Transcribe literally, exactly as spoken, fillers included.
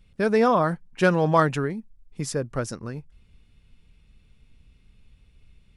"There they are, General Marjorie," he said presently.